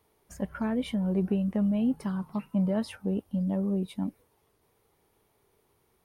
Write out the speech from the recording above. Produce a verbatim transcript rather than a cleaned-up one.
Logs are traditionally been the main type of industry in the region.